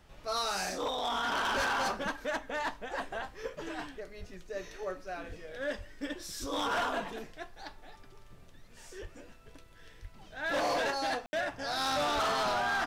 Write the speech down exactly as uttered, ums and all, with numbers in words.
Five. Get Michi's dead corpse out of here. Slap. Oh.